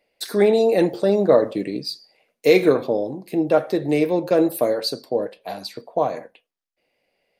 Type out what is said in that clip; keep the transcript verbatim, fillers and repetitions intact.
screening and plane guard duties, "Agerholm" conducted naval gunfire support as required.